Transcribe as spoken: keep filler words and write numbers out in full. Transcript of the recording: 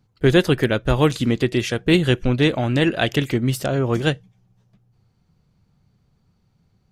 Peut-être que la parole qui m'était échappée répondait en elle à quelque mystérieux regret.